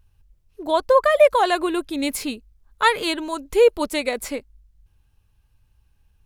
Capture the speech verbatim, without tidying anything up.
গতকালই কলাগুলো কিনেছি আর এর মধ্যেই পচে গেছে।